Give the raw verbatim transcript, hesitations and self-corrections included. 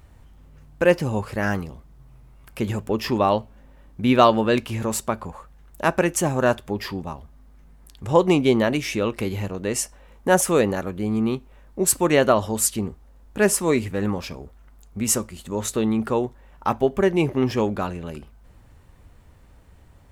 Preto ho chránil. Keď ho počúval, býval vo veľkých rozpakoch a predsa ho rád počúval. Vhodný deň nadišiel, keď Herodes na svoje narodeniny usporiadal hostinu pre svojich veľmožov, vysokých dôstojníkov a popredných mužov Galilei.